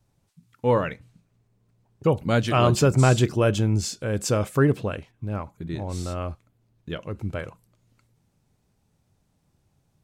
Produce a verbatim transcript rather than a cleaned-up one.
Alrighty. Cool. Magic um, so that's Magic Legends. It's uh, free to play now. It is. On uh, yep. open beta.